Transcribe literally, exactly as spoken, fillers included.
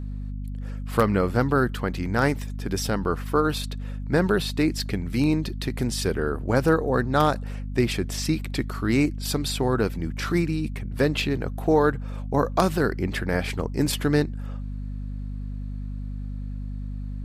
From November twenty-ninth to December first, member states convened to consider whether or not they should seek to create some sort of new treaty, convention, accord, or other international instrument